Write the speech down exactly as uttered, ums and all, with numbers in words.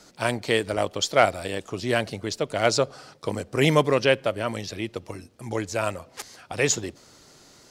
anche dall'autostrada, e così anche in questo caso come primo progetto abbiamo inserito Bolzano. Adesso